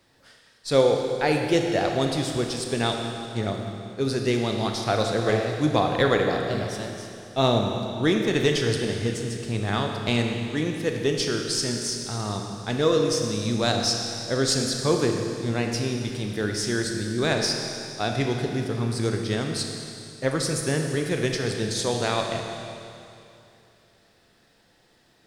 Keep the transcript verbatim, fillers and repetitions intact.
So I get that. one two Switch, it's been out, you know, it was a day one launch title, so everybody, we bought it, everybody bought it. That makes sense. Um, Ring Fit Adventure has been a hit since it came out, and Ring Fit Adventure since, um, I know at least in the U S, ever since COVID nineteen became very serious in the U S, uh, and people couldn't leave their homes to go to gyms, ever since then, Ring Fit Adventure has been sold out at